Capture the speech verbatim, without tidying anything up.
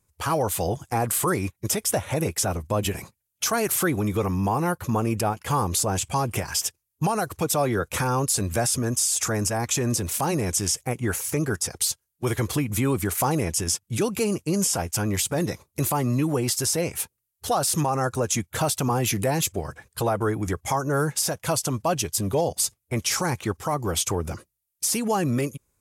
Powerful, ad-free, and takes the headaches out of budgeting. Try it free when you go to monarchmoney.com slash podcast. Monarch puts all your accounts, investments, transactions, and finances at your fingertips. With a complete view of your finances, you'll gain insights on your spending and find new ways to save. Plus, Monarch lets you customize your dashboard, collaborate with your partner, set custom budgets and goals, and track your progress toward them. See why Mint...